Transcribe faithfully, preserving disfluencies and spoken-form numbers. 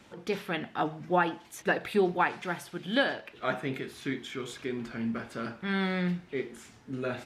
different a white, like pure white dress would look. I think it suits your skin tone better. Mm. It's less